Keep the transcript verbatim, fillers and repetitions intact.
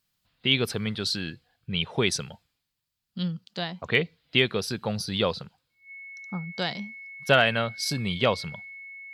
第一个层面就是你会什么，嗯，对 ，OK。第二个是公司要什么，嗯，对。再来呢是你要什么，